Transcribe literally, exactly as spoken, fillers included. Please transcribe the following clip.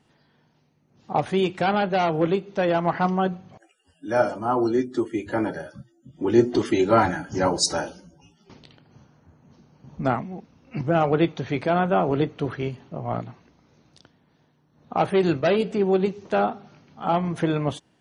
أفي كندا ولدت يا محمد؟ لا، ما ولدت في كندا، ولدت في غانا يا أستاذ. نعم، ما ولدت في كندا، ولدت في غانا. أفي البيت ولدت أم في المستشفى؟